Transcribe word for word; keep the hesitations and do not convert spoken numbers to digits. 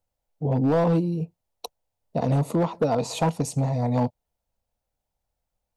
والله يعني هو في واحدة بس مش عارف اسمها يعني. هو